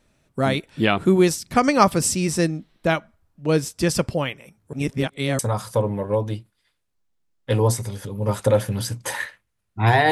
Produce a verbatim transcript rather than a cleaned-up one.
right? Yeah. Who is coming off a season that was disappointing. أنا أختار المرة دي الوسط اللي في الأمور، أختار ألفين وستة.